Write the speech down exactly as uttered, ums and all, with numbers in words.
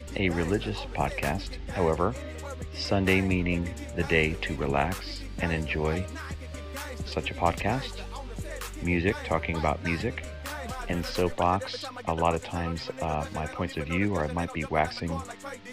a religious podcast. However, Sunday meaning the day to relax and enjoy such a podcast. Music, talking about music. And Soapbox, a lot of times uh, my points of view, or I might be waxing